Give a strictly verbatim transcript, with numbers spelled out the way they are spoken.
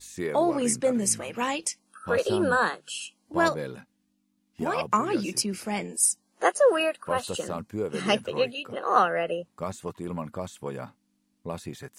always been this way, right? Pretty much. Well, why are you two friends? That's a weird question. I figured you'd know already. Kasvot ilman kasvoja, lasiset